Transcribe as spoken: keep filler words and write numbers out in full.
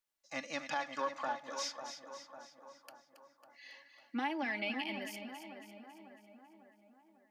and impact your practice. My learning in this